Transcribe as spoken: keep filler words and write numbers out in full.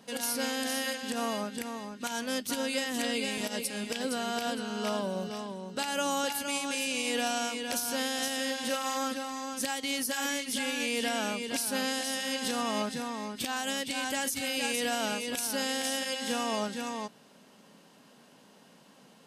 جان من توی هیئت ببلا برات میمیرم حسین جان زدی زنجیرم حسین جان کردی تسخیرم حسین جان